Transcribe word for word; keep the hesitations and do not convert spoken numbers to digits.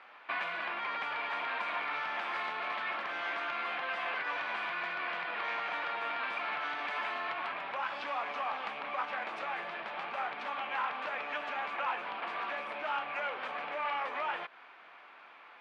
Coming out, day, you can night. It's not new, we're alright.